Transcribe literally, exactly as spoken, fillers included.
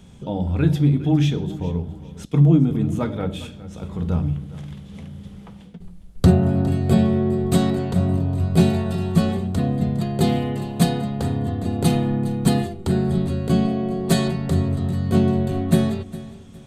o rytmie i pulsie utworu. Spróbujmy więc zagrać z akordami.